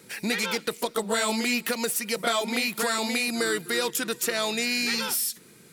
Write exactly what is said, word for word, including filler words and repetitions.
Nigga, get the fuck around me. Come and see about me. Crown me, Maryville to the townies.